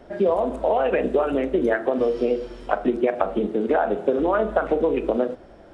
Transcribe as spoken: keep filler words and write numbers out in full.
o eventualmente ya cuando se aplique a pacientes graves, pero no es tampoco que con